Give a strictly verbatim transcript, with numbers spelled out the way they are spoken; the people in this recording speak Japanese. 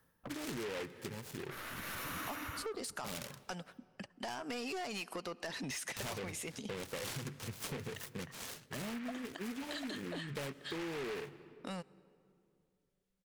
ライブは行ってますよ。あ、そうですか。はい、あのラーメン以外に行くことってあるんですか、お店に。ラーメン以外だと、うん、